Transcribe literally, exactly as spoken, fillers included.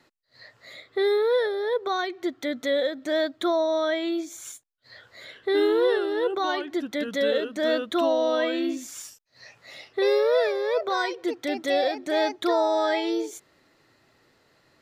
Buy the, the, the, the toys. Buy the, the, the, the toys. Buy the, the, the, the toys.